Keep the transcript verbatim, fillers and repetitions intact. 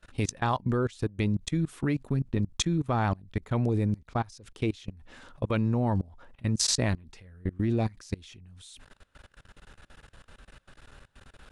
His outbursts had been too frequent and too violent to come within the classification of a normal and sanitary relaxation of